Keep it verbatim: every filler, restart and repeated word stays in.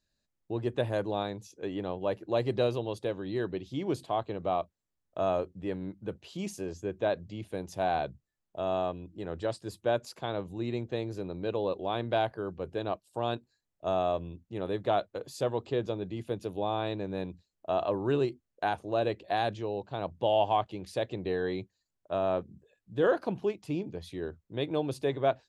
will get the headlines, you know, like like it does almost every year. But he was talking about uh, the the pieces that that defense had. Um, you know, Justice Betts kind of leading things in the middle at linebacker, but then up front, um, you know, they've got several kids on the defensive line, and then uh, a really athletic, agile, kind of ball hawking secondary. Uh, they're a complete team this year. Make no mistake about it.